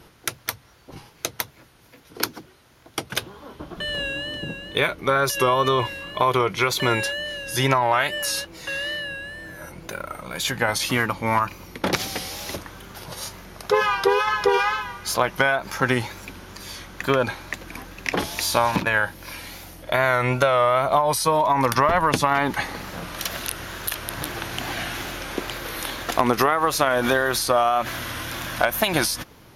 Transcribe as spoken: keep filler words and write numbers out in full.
Yeah, that's the auto auto adjustment xenon lights. And uh, let you guys hear the horn. It's like that, pretty good sound there. And uh, also on the driver side, on the driver side, there's uh, I think it's